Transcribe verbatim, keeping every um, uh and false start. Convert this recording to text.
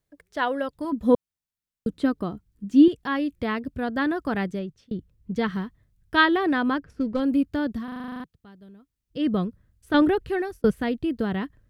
ଚାଉଳକୁ ଭୋଜନ ସୂଚକ ଜି ଆଇ ଟ୍ୟାଗ ପ୍ରଦାନ କରାଯାଇଛି, ଯାହା କାଲାନାମାକ୍ ସୁଗନ୍ଧିତ ଧାନ୍ୟ ଉତ୍ପାଦନ ଏବଂ ସଂରକ୍ଷଣ ସୋସାଇଟି ଦ୍ୱାରା